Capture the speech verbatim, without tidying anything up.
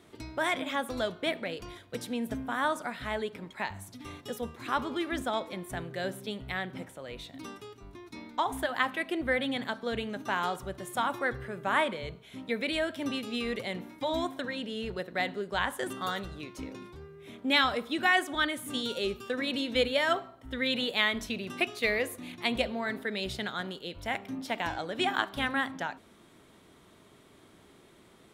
But it has a low bitrate, which means the files are highly compressed. This will probably result in some ghosting and pixelation. Also, after converting and uploading the files with the software provided, your video can be viewed in full three D with red blue glasses on YouTube. Now, if you guys want to see a three D video, three D and two D pictures, and get more information on the ApeTech, check out olivia off camera dot com.